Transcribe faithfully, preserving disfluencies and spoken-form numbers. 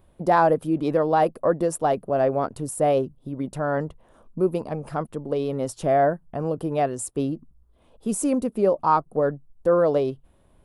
doubt if you'd either like or dislike what I want to say," he returned, moving uncomfortably in his chair and looking at his feet. He seemed to feel awkward, thoroughly.